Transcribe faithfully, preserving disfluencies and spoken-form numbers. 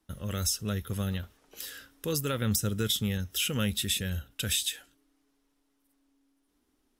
oraz lajkowania. Pozdrawiam serdecznie, trzymajcie się, cześć.